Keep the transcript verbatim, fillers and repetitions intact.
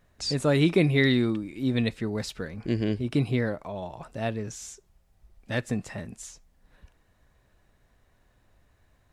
It's like he can hear you even if you're whispering. Mm-hmm. He can hear it all. That is, that's intense.